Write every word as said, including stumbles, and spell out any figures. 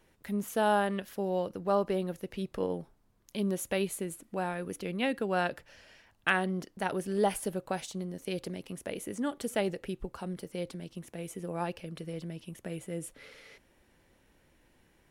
concern for the well-being of the people in the spaces where I was doing yoga work, and that was less of a question in the theatre making spaces. Not to say that people come to theatre making spaces or I came to theatre making spaces